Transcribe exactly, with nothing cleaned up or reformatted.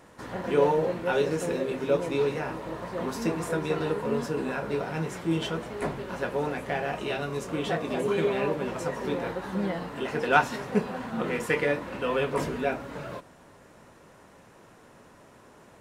Yo a veces en mi blog digo ya, como sé que están viéndolo por un celular, digo hagan screenshot, o sea pongo una cara y hagan un screenshot y dibujen algo, me lo pasan por Twitter. Y la gente lo hace, porque sé que lo ven por celular.